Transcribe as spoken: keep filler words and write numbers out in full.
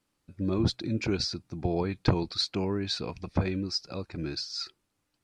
What most interested the boy told the stories of the famous alchemists.